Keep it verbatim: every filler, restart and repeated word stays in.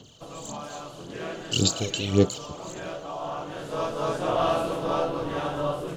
жестокий век